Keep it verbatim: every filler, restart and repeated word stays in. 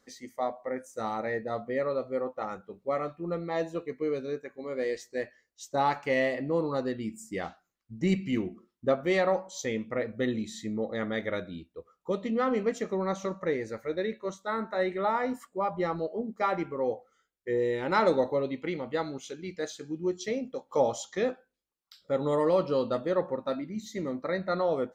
si fa apprezzare davvero davvero tanto. quarantuno e mezzo, che poi vedrete come veste, sta che è non una delizia, di più, davvero sempre bellissimo e a me gradito. Continuiamo invece con una sorpresa, Federico Stanta Eagle Life. Qua abbiamo un calibro eh, analogo a quello di prima, abbiamo un Sellita S V duecento C O S C per un orologio davvero portabilissimo, è un trentanove